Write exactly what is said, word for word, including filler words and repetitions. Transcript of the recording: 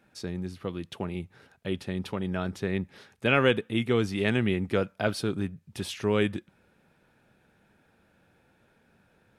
scene. This is probably twenty eighteen, twenty nineteen. Then I read Ego is the Enemy and got absolutely destroyed.